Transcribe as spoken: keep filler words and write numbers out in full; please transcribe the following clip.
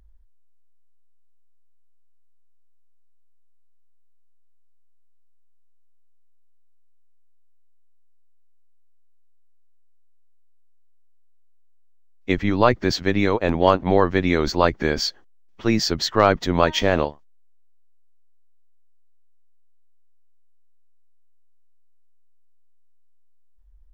If you like this video and want more videos like this, please subscribe to my channel.